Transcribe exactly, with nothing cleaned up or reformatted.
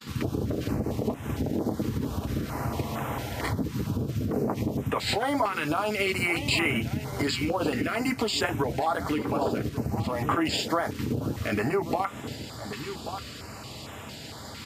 The frame on a nine eighty-eight G is more than ninety percent robotically welded for increased strength, and the new box